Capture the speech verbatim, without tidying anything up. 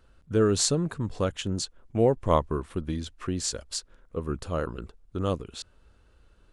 There are some complexions more proper for these precepts of retirement than others.